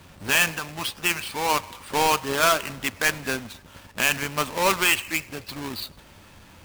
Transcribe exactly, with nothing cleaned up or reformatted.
then the Muslims fought for their independence, and we must always speak the truth.